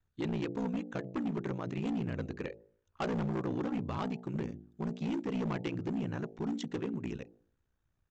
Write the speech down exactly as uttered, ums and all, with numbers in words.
என்னை எப்பவுமே கட் பண்ணி விடுற மாதிரியே நீ நடந்துக்கிற. அது நம்மளோட உறவை பாதிக்கும்னு உனக்கு ஏன் தெரிய மாட்டேங்குதுன்னு என்னால புரிஞ்சுக்கவே முடியல.